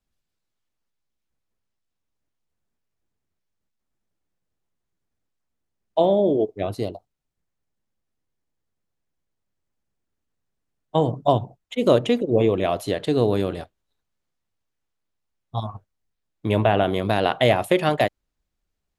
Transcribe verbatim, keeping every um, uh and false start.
哦，我了解了。哦哦，这个这个我有了解，这个我有了。啊，明白了明白了。哎呀，非常感。